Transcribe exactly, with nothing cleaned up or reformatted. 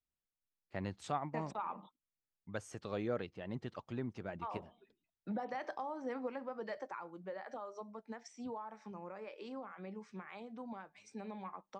كانت كانت صعبة صعبة. بس اتغيرت، يعني انت اتأقلمتي بعد اه، كده. بدأت اه زي ما بقول لك بقى، بدأت اتعود، بدأت اظبط نفسي واعرف انا ورايا ايه واعمله في ميعاده، ما بحيث ان انا ما